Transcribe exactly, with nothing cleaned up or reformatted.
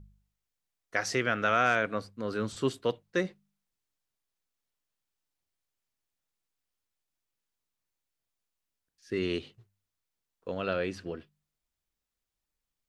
Casi me andaba, nos, nos dio un sustote. Sí, como la béisbol.